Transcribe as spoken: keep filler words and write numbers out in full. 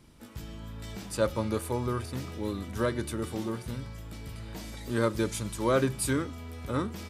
Tap on the folder thing, we'll drag it to the folder thing. You have the option to add it to, huh?